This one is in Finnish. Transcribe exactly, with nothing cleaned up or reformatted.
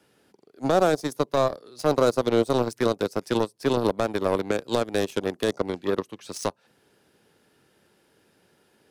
Mä näin siis tota Sunrise Avenue sellaisessa tilanteessa, että silloin, silloisella bändillä oli me Live Nationin keikkamyyntiedustuksessa